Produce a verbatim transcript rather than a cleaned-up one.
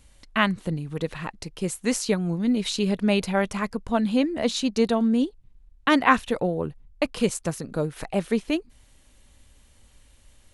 Anthony would have had to kiss this young woman if she had made her attack upon him as she did on me. And after all, a kiss doesn't go for everything.